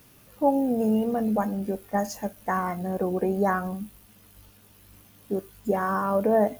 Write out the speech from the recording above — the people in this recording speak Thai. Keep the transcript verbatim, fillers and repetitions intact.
พรุ่งนี้มันวันหยุดราชการ รู้รึยัง หยุดยาวด้วย